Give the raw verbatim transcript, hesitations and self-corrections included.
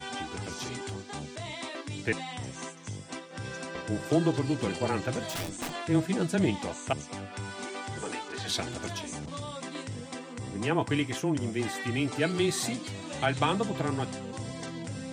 Per un fondo prodotto al quaranta per cento e un finanziamento a sessanta per cento. Veniamo a quelli che sono gli investimenti ammessi. Al bando potranno